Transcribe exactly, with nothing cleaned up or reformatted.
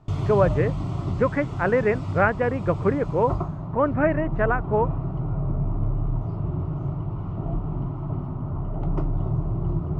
ᱠᱚᱣᱟ ᱡᱮ ᱡᱚᱠᱷᱮᱡ ᱟᱞᱮᱨᱮᱱ ᱨᱟᱡᱽᱟᱹᱨᱤ ᱜᱟᱹᱠᱷᱩᱲᱤᱭᱟᱹ ᱠᱚ ᱠᱚᱱᱵᱷᱚᱭ ᱨᱮ ᱪᱟᱞᱟᱜ ᱠᱚ